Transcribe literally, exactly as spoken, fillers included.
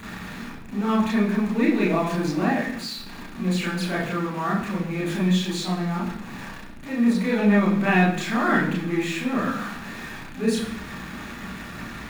knocked him completely off his legs, Mister Inspector remarked when he had finished his summing up. It has given him a bad turn, to be sure. This